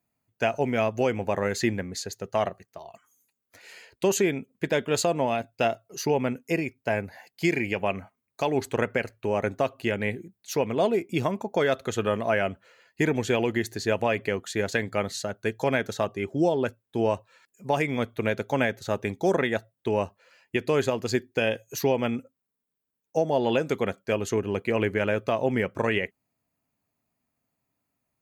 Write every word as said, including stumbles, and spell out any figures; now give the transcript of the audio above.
omia voimavaroja sinne, missä sitä tarvitaan. Tosin pitää kyllä sanoa, että Suomen erittäin kirjavan kalustorepertuaarin takia niin Suomella oli ihan koko jatkosodan ajan hirmuisia logistisia vaikeuksia sen kanssa, että koneita saatiin huollettua, vahingoittuneita koneita saatiin korjattua, ja toisaalta sitten Suomen omalla lentokoneteollisuudellakin oli vielä jotain omia projekteja.